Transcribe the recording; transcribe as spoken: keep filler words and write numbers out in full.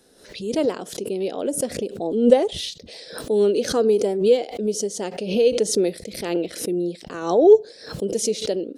Bei ihr läuft irgendwie alles ein bisschen anders. Und ich habe mir dann wie müssen sagen, hey, das möchte ich eigentlich für mich auch. Und das ist dann